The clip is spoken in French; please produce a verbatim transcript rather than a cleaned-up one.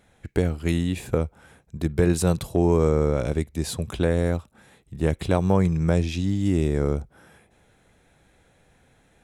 super riff, des belles intros euh, avec des sons clairs. Il y a clairement une magie et... Euh,